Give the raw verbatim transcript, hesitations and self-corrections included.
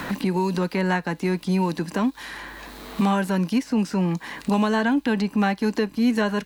कि वो दोकेला कातियो कि वो तुपतंग महरजन की सुंग सुंग गोमला रंग टडिक मा के उतप की जादर